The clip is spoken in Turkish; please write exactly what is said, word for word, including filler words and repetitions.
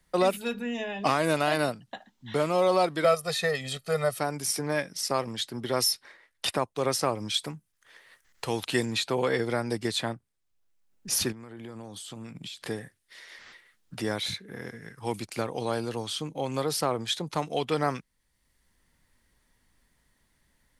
Oralar, İzledin yani. aynen aynen. Ben oralar biraz da şey Yüzüklerin Efendisi'ne sarmıştım. Biraz kitaplara sarmıştım. Tolkien'in işte o evrende geçen Silmarillion olsun işte diğer e, Hobbitler olaylar olsun onlara sarmıştım. Tam o dönem